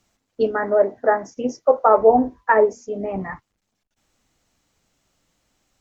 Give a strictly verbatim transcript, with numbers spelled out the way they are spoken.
y Manuel Francisco Pavón Aycinena.